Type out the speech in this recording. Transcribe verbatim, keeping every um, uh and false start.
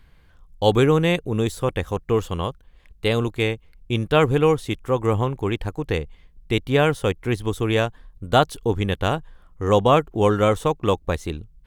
অবেৰনে ঊনৈশ শ তেসত্তৰ চনত তেওঁলোকে ইণ্টাৰভেল-ৰ চিত্ৰগ্ৰহণ কৰি থাকোঁতে তেতিয়াৰ ছয়ত্ৰিশ বছৰীয়া ডাচ্চ অভিনেতা ৰবাৰ্ট ৱল্ডাৰ্ছক লগ পাইছিল।